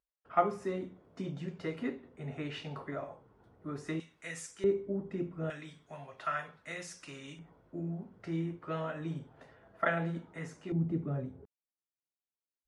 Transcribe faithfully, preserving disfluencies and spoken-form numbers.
How to say, did you take it in Haitian Creole? You will say, est-ce que ou te prend li? One more time, est-ce que ou te prend li? Finally, est-ce que ou te prend li?